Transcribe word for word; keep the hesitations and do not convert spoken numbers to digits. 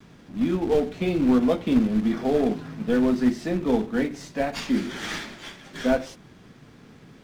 You, O king, were looking, and behold, there was a single great statue. That's